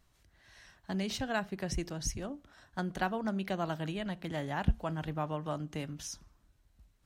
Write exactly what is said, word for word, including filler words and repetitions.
En eixa gràfica situació, entrava una mica d'alegria en aquella llar quan arribava el bon temps.